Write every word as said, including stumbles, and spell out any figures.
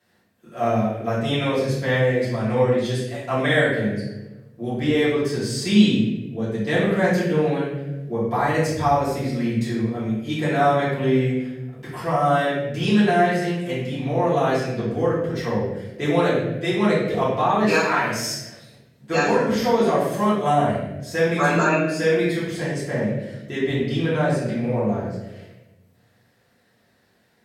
uh, Latinos, Hispanics, minorities, just Americans will be able to see what the Democrats are doing, what Biden's policies lead to. I mean, economically, crime, demonizing and demoralizing the Border Patrol. They want to they want to abolish yeah. ICE. The yeah. Border Patrol is our front line. seventy-two percent Hispanic. They've been demonized and demoralized.